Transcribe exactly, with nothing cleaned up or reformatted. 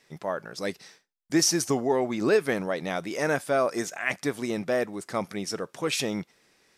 partners. Like, this is the world we live in right now. The N F L is actively in bed with companies that are pushing